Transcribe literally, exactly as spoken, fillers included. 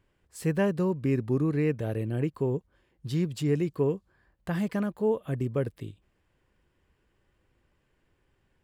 ᱥᱮᱫᱟᱭ ᱫᱚ ᱵᱤᱨ ᱵᱩᱨᱩ ᱨᱮ ᱫᱟᱨᱮ ᱱᱟᱹᱲᱤ ᱠᱚ ᱡᱤᱵᱽ ᱡᱤᱭᱟᱹᱞᱤ ᱠᱚ ᱛᱟᱦᱮᱸ ᱠᱟᱱᱟ ᱠᱚ ᱟᱹᱰᱤ ᱵᱟᱹᱲᱛᱤ